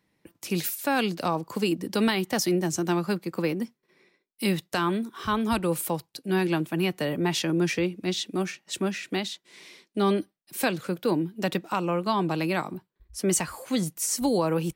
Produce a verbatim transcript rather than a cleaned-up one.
till följd av covid. De märkte alltså inte ens att han var sjuk i covid. Utan han har då fått, nu har jag glömt vad den heter, mesh och mushy, mesh, mush, smush, mesh. Någon följdsjukdom där typ alla organ bara lägger av. Som är så här skitsvår att hitta